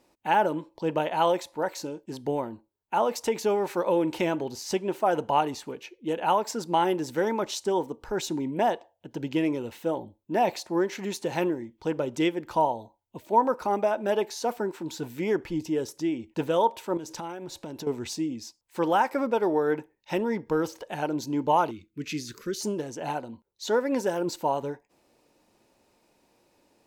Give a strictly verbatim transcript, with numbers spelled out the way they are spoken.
Adam, played by Alex Brexa, is born. Alex takes over for Owen Campbell to signify the body switch, yet Alex's mind is very much still of the person we met at the beginning of the film. Next, we're introduced to Henry, played by David Call, a former combat medic suffering from severe P T S D, developed from his time spent overseas. For lack of a better word, Henry birthed Adam's new body, which he's christened as Adam. Serving as Adam's father,